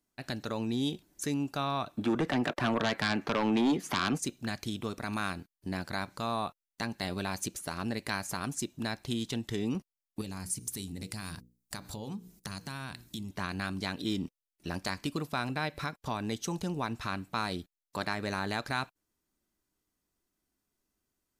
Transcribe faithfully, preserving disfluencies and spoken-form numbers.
กันตรงนี้ซึ่งก็อยู่ด้วยกันกับทางรายการตรงนี้สามสิบนาทีโดยประมาณนะครับก็ตั้งแต่เวลา สิบสามนาฬิกาสามสิบนาทีจนถึงเวลา สิบสี่นาฬิกากับผมตาต้าอินตานามยางอินหลังจากที่คุณผู้ฟังได้พักผ่อนในช่วงเที่ยงวันผ่านไปก็ได้เวลาแล้วครับ